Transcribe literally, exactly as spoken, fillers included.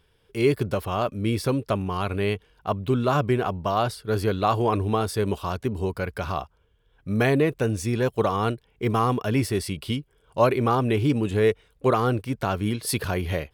ایک دفعہ میثم تمار نے عبد اللہ بن عباس رضی اللہ عنہما سے مخاطب ہو کر کہا، میں نے تنزیلِ قرآن امام علی سے سیکھی اور امام نے ہی مجھے قرآن کی تاویل سکھائی ہے۔